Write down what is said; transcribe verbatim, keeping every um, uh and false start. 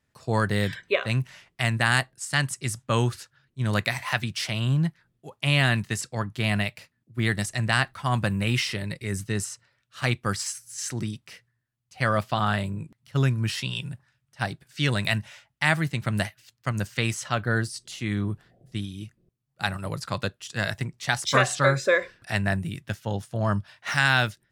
corded yeah. thing. And that sense is both, you know, like a heavy chain and this organic weirdness. And that combination is this hyper sleek, terrifying killing machine type feeling. And everything from the from the face huggers to the, I don't know what it's called, the uh, I think chest burster, chest burster, and then the the full form have